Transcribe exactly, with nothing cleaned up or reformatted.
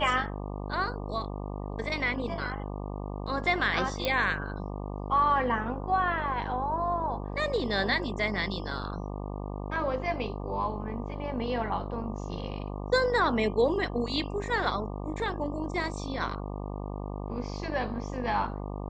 呀，啊，我我在哪里呢？你在哪里哦，在马来啊？西亚。哦，难怪哦。那你呢？那你在哪里呢？啊，我在美国，我们这边没有劳动节。真的，美国没五一不算劳不算公共假期啊。不是的，不是的，